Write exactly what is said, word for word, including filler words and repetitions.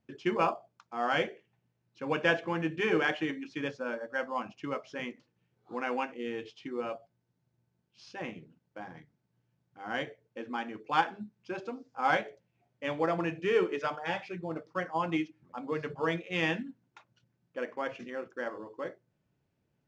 the two up, all right? So what that's going to do, actually, you'll see this, uh, I grabbed wrong, it's two up, same. What I want is two up, same, bang, all right? Is my new Platen system, all right? And what I'm going to do is I'm actually going to print on these. I'm going to bring in, got a question here, let's grab it real quick.